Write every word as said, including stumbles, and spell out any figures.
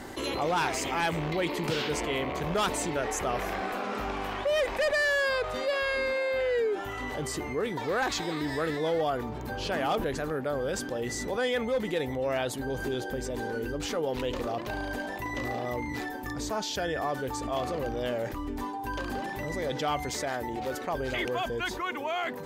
Alas, I am way too good at this game to not see that stuff. We did it! Yay! And see, we're, we're actually going to be running low on shiny objects. I've never done with this place. Well, then again, we'll be getting more as we go through this place anyways. I'm sure we'll make it up. Um, I saw shiny objects. Oh, it's over there. It looks like a job for Sandy, but it's probably not Keep worth it. Keep up the good work!